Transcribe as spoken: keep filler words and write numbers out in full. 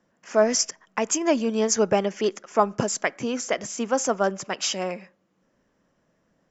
First, I think the unions will benefit from perspectives that the civil servants might share.